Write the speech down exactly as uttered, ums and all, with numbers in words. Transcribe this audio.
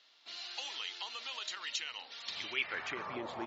Only on the Military Channel. UEFA Champions League.